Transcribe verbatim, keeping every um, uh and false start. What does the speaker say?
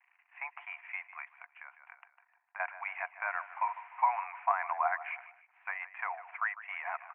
Hinky feebly suggested that we had better postpone final action, say till three p m